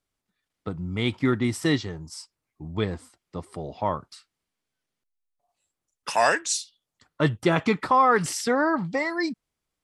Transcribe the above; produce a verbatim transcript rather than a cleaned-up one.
but make your decisions with the full heart. Cards? A deck of cards, sir. Very